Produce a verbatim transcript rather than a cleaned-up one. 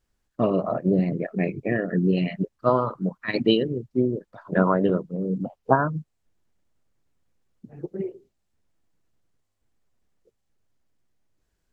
Ờ, ở nhà dạo này cái ở nhà được có một hai tiếng thôi chứ toàn ra ngoài đường thì mệt lắm.